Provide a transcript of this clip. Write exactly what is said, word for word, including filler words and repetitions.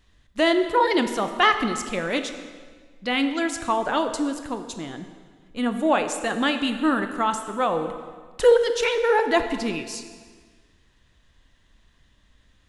Then, throwing himself back in his carriage, Danglars called out to his coachman, in a voice that might be heard across the road, "To the Chamber of Deputies!"